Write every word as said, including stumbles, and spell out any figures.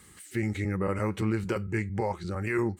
thinking about how to lift that big box on you.